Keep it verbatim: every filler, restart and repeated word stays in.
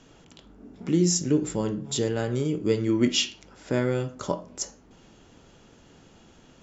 Please Look For Jelani when YOU REACH Farrer Court